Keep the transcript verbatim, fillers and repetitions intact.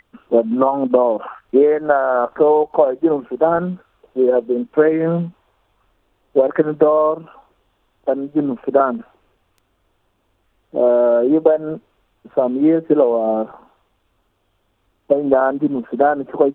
the long door. In uh, Kokoidin, Sudan, we have been praying, working the door, and in Sudan. Uh, even some years ago, when in Sudan, it's quite